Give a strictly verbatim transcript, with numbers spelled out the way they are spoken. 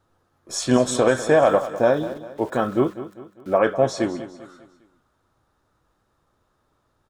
Si l'on se réfère à leur taille, aucun doute, la réponse est oui.